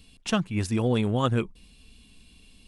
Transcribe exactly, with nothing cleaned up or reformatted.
Chunky is the only one who